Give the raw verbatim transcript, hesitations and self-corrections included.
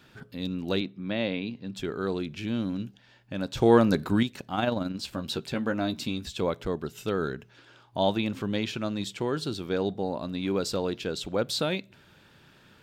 in late May into early June, and a tour on the Greek islands from September nineteenth to October third. All the information on these tours is available on the U S L H S website.